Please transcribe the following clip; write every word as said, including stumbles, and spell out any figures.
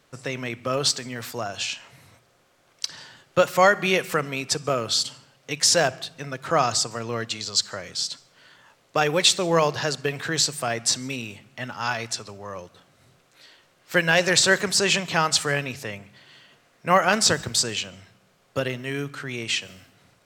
that they may boast in your flesh. But far be it from me to boast, except in the cross of our Lord Jesus Christ, by which the world has been crucified to me, and I to the world. For neither circumcision counts for anything, nor uncircumcision, but a new creation.